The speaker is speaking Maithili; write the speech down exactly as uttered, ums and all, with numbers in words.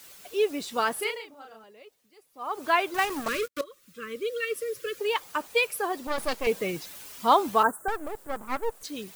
ई विश्वासे नहीं भ रहल अछि जे सब गाइडलाइन मानितो ड्राइविंग लाइसेंस प्रक्रिया अतेक सहज भ सकैत अछि। हम वास्तव में प्रभावित छी।